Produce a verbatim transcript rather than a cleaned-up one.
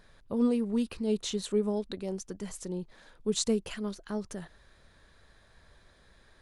Only weak natures revolt against the destiny which they cannot alter.